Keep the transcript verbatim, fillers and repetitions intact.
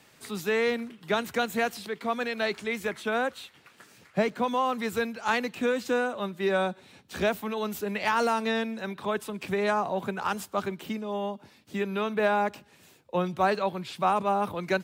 Zu sehen, ganz, ganz herzlich willkommen in der Ecclesia Church. Hey, come on, wir sind eine Kirche und wir treffen uns in Erlangen, im Kreuz und Quer, auch in Ansbach im Kino, hier in Nürnberg und bald auch in Schwabach. Und ganz